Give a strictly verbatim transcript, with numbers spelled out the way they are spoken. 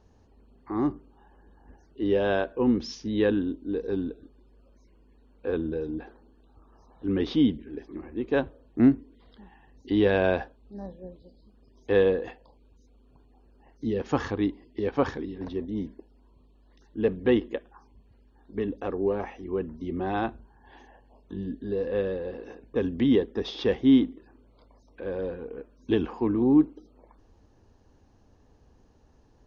ها يا أمسي ال ال المجيد الاثنين هذيك يا آه يا فخري يا فخري الجديد لبيك بالأرواح والدماء تلبية الشهيد للخلود